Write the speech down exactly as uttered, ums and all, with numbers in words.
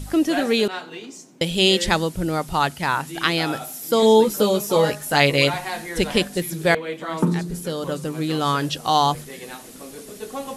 Welcome to the Real the Hey Travelpreneur podcast. I am so, so, so excited to kick this very first episode of the relaunch of